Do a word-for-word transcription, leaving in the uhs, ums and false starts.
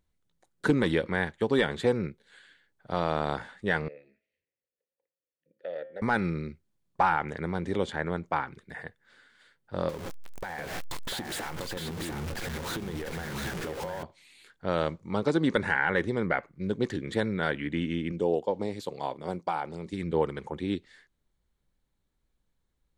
ขึ้นมาเยอะมากยกตัวอย่างเช่นเอ่ออย่างเอ่อน้ำมันปาล์มเนี่ยน้ำมันที่เราใช้น้ำมันปาล์มเนี่ยนะฮะเอ่อแปดสิบสามเปอร์เซ็นต์ของปีนะครับขึ้นมาเยอะมากนะครับแล้วก็เอ่อมันก็จะมีปัญหาอะไรที่มันแบบนึกไม่ถึงเช่นอ่าอยู่ดีอินโดก็ไม่ให้ส่งออกน้ำมันปาล์มทั้งที่อินโดเนี่ยเป็นคนที่